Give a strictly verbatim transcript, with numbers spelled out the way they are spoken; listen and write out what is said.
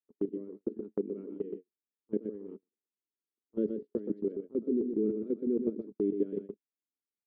It's just not something around here. No, fair enough. Let's get straight into it. Open your, you want to open your box, D J.